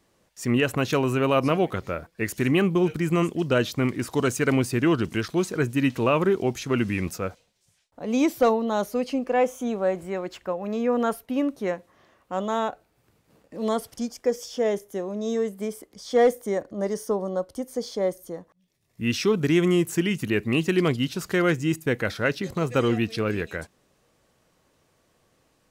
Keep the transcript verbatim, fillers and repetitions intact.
Семья сначала завела одного кота. Эксперимент был признан удачным, и скоро серому Сереже пришлось разделить лавры общего любимца. Лиса у нас очень красивая девочка. У нее на спинке, она у нас птичка счастья. У нее здесь счастье нарисовано, птица счастья. Еще древние целители отметили магическое воздействие кошачьих на здоровье человека.